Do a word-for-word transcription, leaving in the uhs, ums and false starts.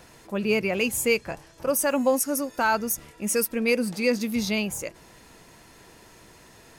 Colher e a lei seca trouxeram bons resultados em seus primeiros dias de vigência.